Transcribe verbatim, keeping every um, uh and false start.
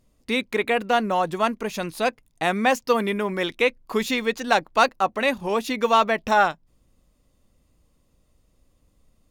T cricket ਦਾ ਨੌਜਵਾਨ ਪ੍ਰਸ਼ੰਸਕ M S Dhoni ਨੂੰ ਮਿਲ ਕੇ ਖੁਸ਼ੀ ਵਿੱਚ ਲਗਭਗ ਆਪਣੇ ਹੋਸ਼ ਹੀ ਗਵਾ ਬੈਠਾ।